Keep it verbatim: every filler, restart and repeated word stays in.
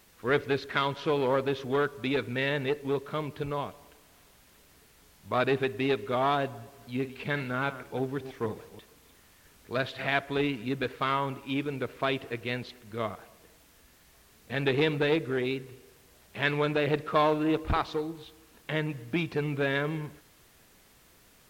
For if this counsel or this work be of men, it will come to naught. But if it be of God, ye cannot overthrow it, lest haply ye be found even to fight against God. And to him they agreed, and when they had called the apostles and beaten them,